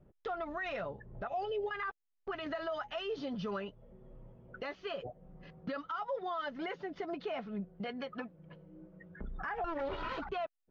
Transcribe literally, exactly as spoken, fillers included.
on the real. The only one I with is that little Asian joint. That's it. Them other ones, listen to me carefully. The, the, the, I don't like that